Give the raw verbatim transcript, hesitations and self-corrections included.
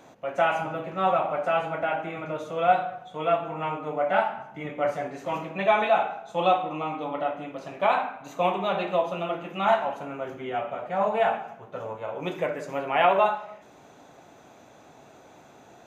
पचास मतलब कितना होगा, पचास बटा तीन मतलब सोलह, सोलह पूर्णांक दो बटा तीन परसेंट। डिस्काउंट कितने का मिला, सोलह पूर्णांक दो बटा तीन परसेंट का डिस्काउंट मिला। देखिए ऑप्शन नंबर कितना है, ऑप्शन नंबर बी आपका क्या हो गया, उत्तर हो गया। उम्मीद करते समझ में आया होगा।